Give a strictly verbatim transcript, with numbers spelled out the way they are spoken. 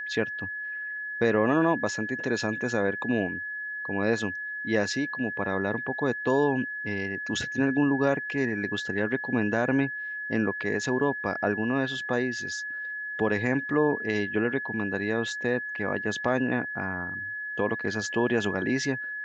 ¿cierto? Pero no, no, no, bastante interesante saber cómo, cómo de eso. Y así como para hablar un poco de todo, eh, ¿usted tiene algún lugar que le gustaría recomendarme en lo que es Europa, alguno de esos países? Por ejemplo, eh, yo le recomendaría a usted que vaya a España, a todo lo que es Asturias o Galicia